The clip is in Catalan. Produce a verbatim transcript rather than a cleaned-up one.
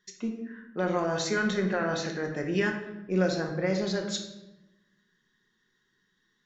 les relacions entre la Secretaria i les empreses adscrites.